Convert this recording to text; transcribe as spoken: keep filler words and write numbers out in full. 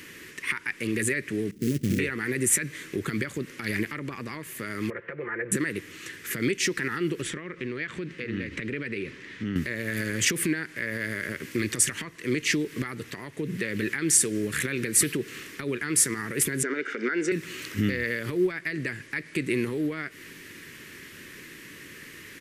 حقق انجازات وبطولات كبيره مع نادي السد، وكان بياخد يعني اربع اضعاف مرتبه مع نادي الزمالك. فميتشو كان عنده اصرار انه ياخد التجربه ديت. آه شفنا آه من تصريحات ميتشو بعد التعاقد بالامس وخلال جلسته اول امس مع رئيس نادي الزمالك في المنزل، آه هو قال ده، اكد ان هو